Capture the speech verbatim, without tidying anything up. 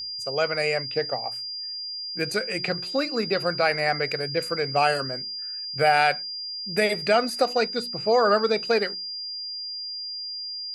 It's eleven a.m. kickoff. It's a, a completely different dynamic and a different environment that they've done stuff like this before. Remember, they played it